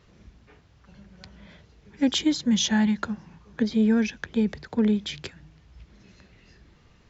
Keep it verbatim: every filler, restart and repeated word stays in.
включи смешариков где ежик лепит куличики